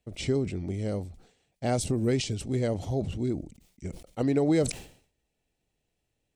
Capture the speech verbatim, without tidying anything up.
have children. We have aspirations. We have hopes. We, I mean, we have